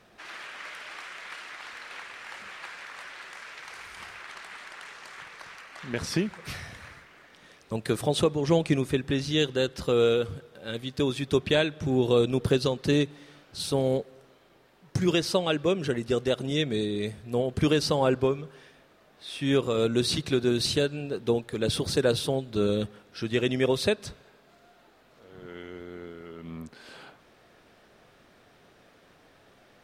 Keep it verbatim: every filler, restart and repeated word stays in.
Merci. Donc François Bourgeon qui nous fait le plaisir d'être euh, invité aux Utopiales pour euh, nous présenter son plus récent album, j'allais dire dernier, mais non, plus récent album sur euh, le cycle de Sienne, donc La Source et la Sonde, euh, je dirais numéro sept.